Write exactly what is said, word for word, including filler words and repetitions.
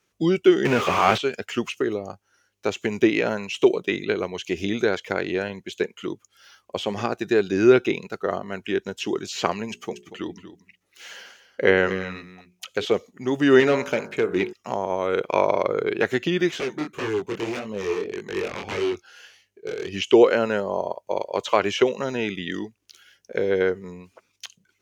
uddøende race af klubspillere, der spenderer en stor del eller måske hele deres karriere i en bestemt klub, og som har det der ledergen, der gør, at man bliver et naturligt samlingspunkt på klubben. Øhm, altså, nu er vi jo inde omkring Per Wind, og, og jeg kan give et eksempel på, på det her med, med at holde øh, historierne og, og, og traditionerne i live. Øhm,